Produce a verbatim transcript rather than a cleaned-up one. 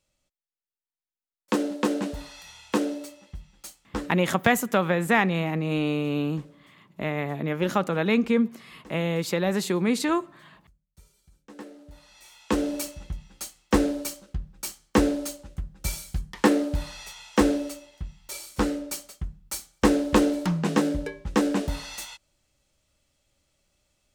אני אחפש אותו וזה, אני, אני, אני אביא לך אותו ללינקים של איזשהו מישהו.